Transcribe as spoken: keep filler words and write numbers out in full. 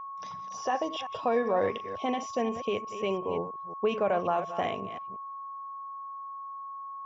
Savage co-wrote Peniston's hit single "We Got a Love Thing".